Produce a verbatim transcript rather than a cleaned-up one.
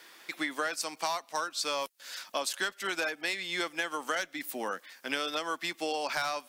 We've read some parts of, of Scripture that maybe you have never read before. I know a number of people have